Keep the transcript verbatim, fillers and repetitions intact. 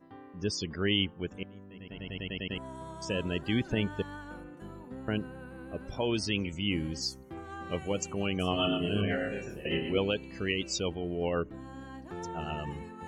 disagree with anything said, and I do think that different opposing views of what's going on in America today. Will it create civil war? Um,